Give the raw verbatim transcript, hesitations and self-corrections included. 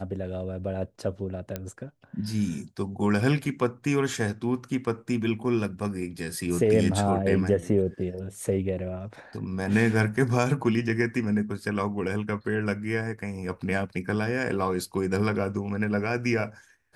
भी लगा हुआ है, बड़ा अच्छा फूल आता है उसका। जी, तो गुड़हल की पत्ती और शहतूत की पत्ती बिल्कुल लगभग एक जैसी होती है, सेम, हाँ छोटे एक में। जैसी होती है, सही कह रहे हो आप। तो मैंने घर के बाहर खुली जगह थी, मैंने कुछ चलाओ गुड़हल का पेड़ लग गया है, कहीं अपने आप निकल आया है, लाओ इसको इधर लगा दूं, मैंने लगा दिया।